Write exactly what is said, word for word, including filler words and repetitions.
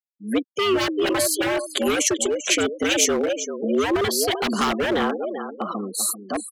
वित्तीयोद्यमस्य केषुचित् क्षेत्रेषु नियमनस्य अभावेन अहं स्तब्धः।